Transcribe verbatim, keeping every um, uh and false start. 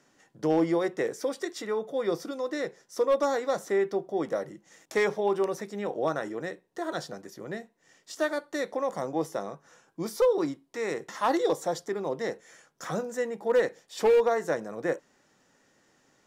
同意を得て、そして治療行為をするので、その場合は正当行為であり、刑法上の責任を負わないよねって話なんですよね。したがって、この看護師さん、嘘を言って針を刺してるので、完全にこれ、傷害罪なので、